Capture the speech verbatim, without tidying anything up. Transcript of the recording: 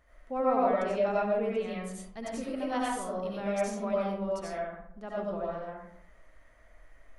Pour over the above ingredients and cook in a vessel immersed in boiling water, double boiler.